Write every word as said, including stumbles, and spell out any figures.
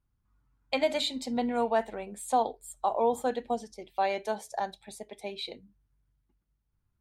In addition to mineral weathering, salts are also deposited via dust and precipitation.